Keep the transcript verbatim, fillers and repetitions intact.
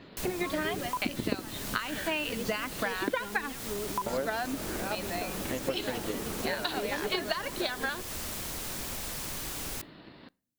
Can I have your time? Okay, so I say Zach Braff. Zach Braff. Scrubs. Amazing. Yeah. Oh, yeah. Is that a camera?